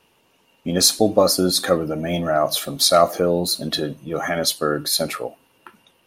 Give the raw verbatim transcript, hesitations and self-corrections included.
Municipal buses cover the main routes from South Hills into Johannesburg Central.